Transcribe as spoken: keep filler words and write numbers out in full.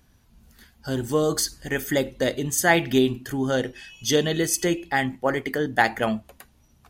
Her works reflect the insight gained through her journalistic and political background.